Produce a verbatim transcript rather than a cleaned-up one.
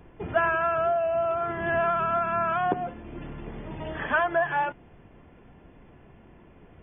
همه